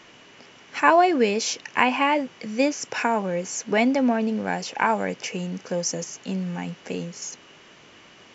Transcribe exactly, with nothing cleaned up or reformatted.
How I wish I had these powers when the morning rush hour train closes in my face.